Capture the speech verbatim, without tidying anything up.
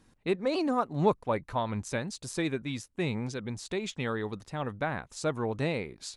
It may not look like common sense to say that these things have been stationary over the town of Bath several days.